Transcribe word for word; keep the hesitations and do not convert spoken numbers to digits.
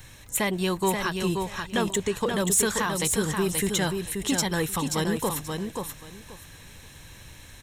San Diego, Hoa Kỳ, đồng chủ tịch hội đồng sơ khảo giải thưởng VinFuture khi trả lời phỏng vấn của